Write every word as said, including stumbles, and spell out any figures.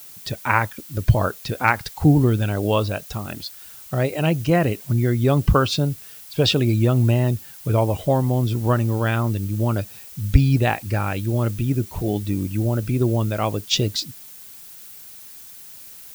to act the part, to act cooler than I was at times. All right. And I get it. When you're a young person, especially a young man with all the hormones running around, and you want to be that guy. You want to be the cool dude. You want to be the one that all the chicks